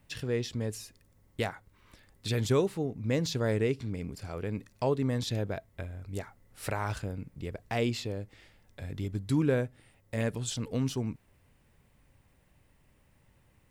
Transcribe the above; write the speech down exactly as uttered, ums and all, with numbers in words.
geweest met... ja, er zijn zoveel mensen waar je rekening mee moet houden. En al die mensen hebben uh, ja, vragen, die hebben eisen, uh, die hebben doelen. En het was dus aan ons om